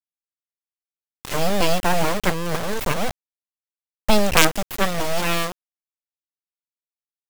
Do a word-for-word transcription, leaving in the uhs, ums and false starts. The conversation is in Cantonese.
睇你個樣咁老實，邊夠結婚未啊？